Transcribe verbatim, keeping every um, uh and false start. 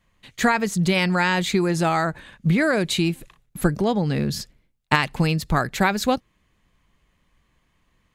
Travis Dhanraj, who is our bureau chief for Global News at Queen's Park. Travis, welcome.